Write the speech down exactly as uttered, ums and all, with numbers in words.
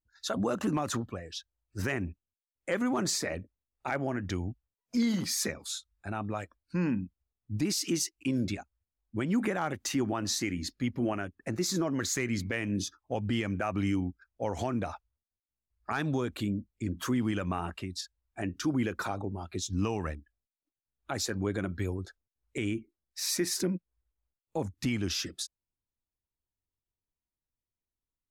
So I worked with multiple players. Then everyone said, I want to do e-sales. And I'm like, hmm, this is India. When you get out of tier one cities, people want to, and this is not Mercedes-Benz or B M W or Honda. I'm working in three-wheeler markets and two-wheeler cargo markets, lower end. I said, we're going to build a system of dealerships.